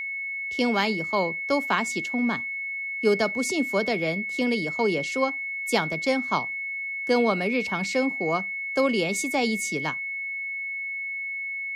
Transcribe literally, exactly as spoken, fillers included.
听完以后都法喜充满，有的不信佛的人听了以后也说，讲得真好，跟我们日常生活都联系在一起了。